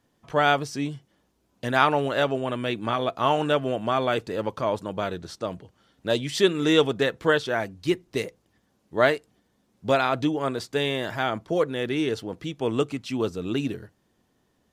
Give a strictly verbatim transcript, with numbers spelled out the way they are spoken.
privacy, and I don't ever want to make my I don't ever want my life to ever cause nobody to stumble. Now, you shouldn't live with that pressure. I get that, right? But I do understand how important that is when people look at you as a leader